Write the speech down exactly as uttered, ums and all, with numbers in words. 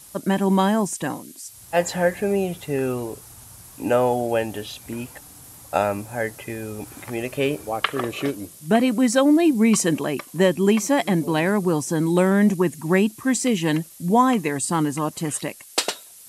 developmental milestones. It's hard for me to know when to speak, um, hard to communicate. Watch where you're shooting. But it was only recently that Lisa and Blair Wilson learned with great precision why their son is autistic.